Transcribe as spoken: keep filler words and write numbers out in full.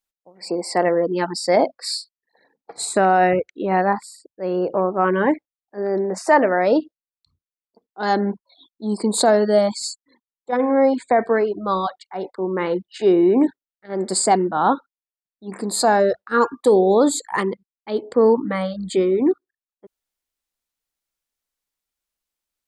obviously the celery and the other six. So yeah, that's the oregano. And then the celery, um, you can sow this January, February, March, April, May, June, and December. You can sow outdoors and April, May, and June.